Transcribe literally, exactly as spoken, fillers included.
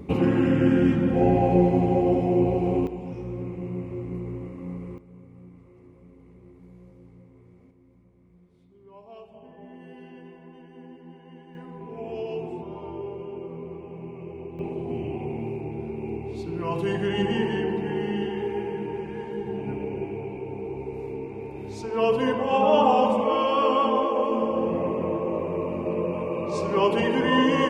Siate